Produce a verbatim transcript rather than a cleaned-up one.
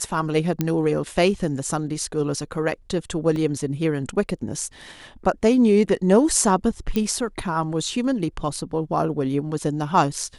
family had no real faith in the Sunday school as a corrective to William's inherent wickedness, but they knew that no Sabbath peace or calm was humanly possible while William was in the house.